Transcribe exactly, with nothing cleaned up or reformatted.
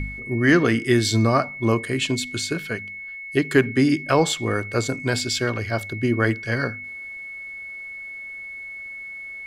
really is not location specific. It could be elsewhere. It doesn't necessarily have to be right there.